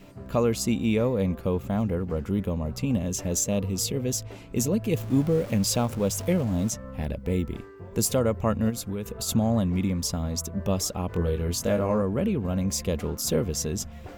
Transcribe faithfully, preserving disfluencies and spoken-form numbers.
Color C E O and co-founder Rodrigo Martinez has said his service is like if Uber and Southwest Airlines had a baby. The startup partners with small and medium-sized bus operators that are already running scheduled services